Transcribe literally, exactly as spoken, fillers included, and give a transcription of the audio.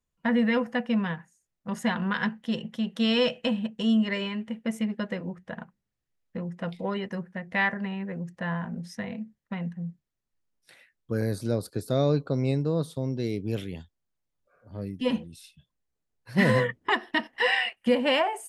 ¿A ti te gusta qué más? O sea, ma- ¿qué, qué, qué es- ingrediente específico te gusta? ¿Te gusta pollo? ¿Te gusta carne? ¿Te gusta, no sé? Cuéntame. Pues los que estaba hoy comiendo son de birria. Ay, ¿Qué? delicia. ¿Qué es